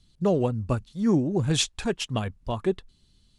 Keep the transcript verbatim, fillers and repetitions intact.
No one but you has touched my pocket.